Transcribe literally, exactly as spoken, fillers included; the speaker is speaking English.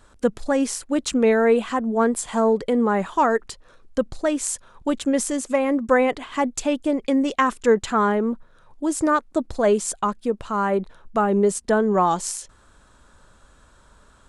the place which Mary had once held in my heart, the place which Missus Van Brandt had taken in the aftertime, was not the place occupied by Miss Dunross.